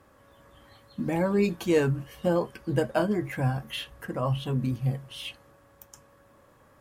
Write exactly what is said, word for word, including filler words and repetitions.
Barry Gibb felt that other tracks could also be hits.